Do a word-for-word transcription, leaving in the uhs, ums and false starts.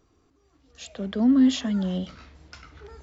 что думаешь о ней